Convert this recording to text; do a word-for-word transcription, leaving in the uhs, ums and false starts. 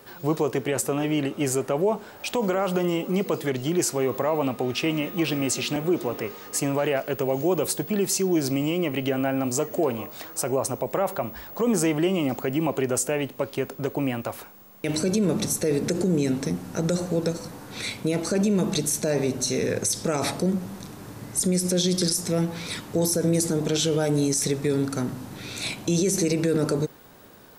Выплаты приостановили из-за того, что граждане не подтвердили свое право на получение ежемесячной выплаты. С января этого года вступили в силу изменения в региональном законе. Согласно поправкам, кроме заявления необходимо предоставить пакет документов. Необходимо представить документы о доходах, необходимо представить справку с места жительства о совместном проживании с ребенком. И если ребенок